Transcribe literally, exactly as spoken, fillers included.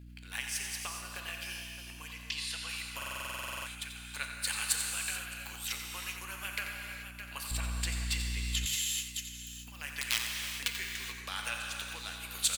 Licence पाउनका लागि मैले ती सबै र जहाजबाट गुज्रनु पर्ने कुराबाट म साँच्चै चिन्तित छु। मलाई त निकै ठुलो बाधा जस्तो पो लागेको छ।